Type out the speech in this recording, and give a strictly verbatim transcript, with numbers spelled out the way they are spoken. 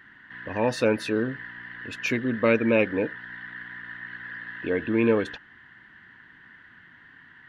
The Hall sensor is triggered by the magnet. The Arduino is